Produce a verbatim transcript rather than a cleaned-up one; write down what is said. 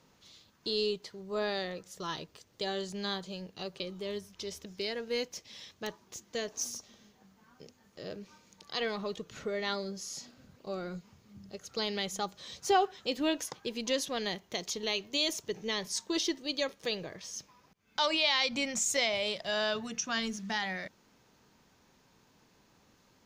it works, like there's nothing. Okay, there's just a bit of it, but that's um, I don't know how to pronounce or explain myself. So it works if you just want to touch it like this, but not squish it with your fingers. Oh yeah, I didn't say uh, which one is better.